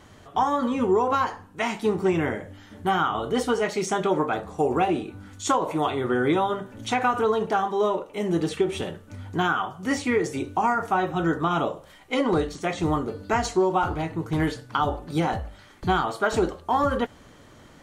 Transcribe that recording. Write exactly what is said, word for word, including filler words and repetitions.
all new robot vacuum cleaner. Now, this was actually sent over by Coready, so if you want your very own, check out their link down below in the description. Now, this here is the R five hundred model, in which it's actually one of the best robot vacuum cleaners out yet. Now, especially with all the different